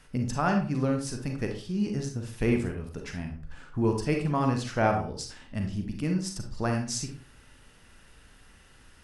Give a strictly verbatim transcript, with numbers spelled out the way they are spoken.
In time, he learns to think that he is the favorite of the tramp, who will take him on his travels, and he begins to plan secretly.